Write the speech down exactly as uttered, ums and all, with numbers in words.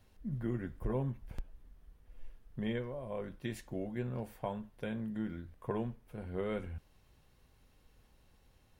gullklump. Vi var ute i skogen og fant en gullklump hør.